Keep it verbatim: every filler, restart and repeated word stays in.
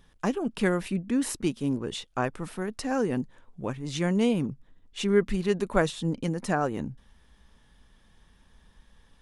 I don't care if you do speak English. I prefer Italian. What is your name? She repeated the question in Italian.